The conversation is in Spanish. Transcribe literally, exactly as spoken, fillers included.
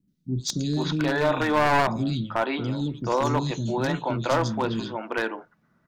Busqué de arriba abajo, cariño, todo lo que pude encontrar fue su sombrero.